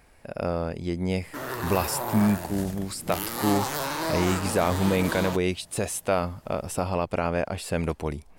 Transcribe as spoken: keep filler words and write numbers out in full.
jedněch vlastníků statku a jejich záhumenka nebo jejich cesta sahala právě až sem do polí.